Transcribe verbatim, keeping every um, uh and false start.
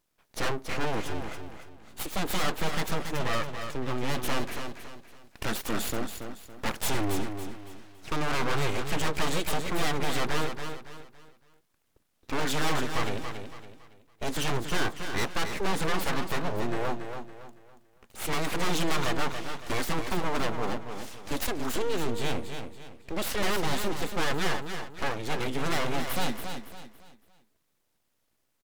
전 재능이십니다. 십삼 세 아픈 하청프로가 김동률 전 게스트로서 박지은이 현오라버니 투자표지 기술이 안겨져도 도지랑 안거리 애투정부터 애빠 피면서만 잡을 때가 없네요. 수많은 화장실만 가도 내성 통곡을 하고 대체 무슨 일인지 근데 수많은 내성 기뻐하며 어 이제 내 기분 알겠지?